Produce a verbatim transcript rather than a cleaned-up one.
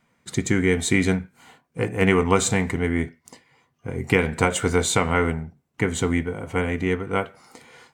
sixty-two game season. Anyone listening can maybe uh, get in touch with us somehow and give us a wee bit of an idea about that.